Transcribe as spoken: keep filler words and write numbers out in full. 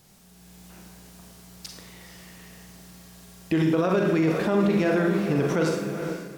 Dearly beloved, we have come together in the presence